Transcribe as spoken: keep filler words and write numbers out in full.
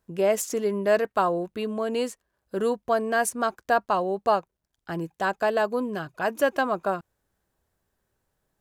Gas cylinder पावोवपी मनीस रु. पन्नास मागता पावोवपाक आनी ताका लागून नाकाच जाता म्हाका.